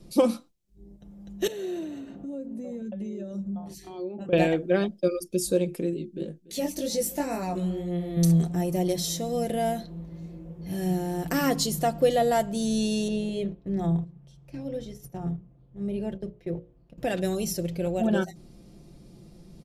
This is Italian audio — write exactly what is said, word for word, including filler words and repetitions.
Oddio, oddio. No, no, comunque Vabbè. è veramente uno spessore incredibile. Che altro ci sta mm, a Italia Shore? Eh, ah, ci sta quella là di... No, che cavolo ci sta? Non mi ricordo più. Che poi l'abbiamo visto perché lo guardo Una sempre.